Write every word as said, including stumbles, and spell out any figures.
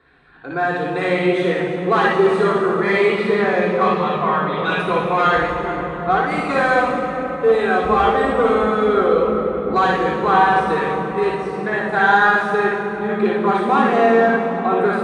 Imagination, life is your creation. Come on, Barbie, let's go party. Barbie girl in a Barbie room. Life is plastic, it's fantastic. You can brush my hair, undress